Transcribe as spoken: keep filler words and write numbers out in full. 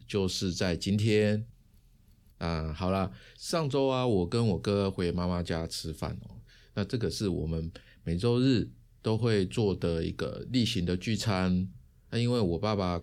就是在今天啊。好啦，上周啊，我跟我哥回妈妈家吃饭哦。那这个是我们每周日都会做的一个例行的聚餐。那因为我爸爸